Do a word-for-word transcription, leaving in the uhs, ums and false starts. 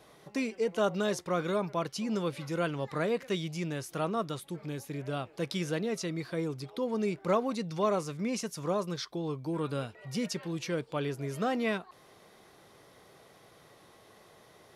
«Ты» – это одна из программ партийного федерального проекта «Единая страна. Доступная среда». Такие занятия Михаил Диктованный проводит два раза в месяц в разных школах города. Дети получают полезные знания,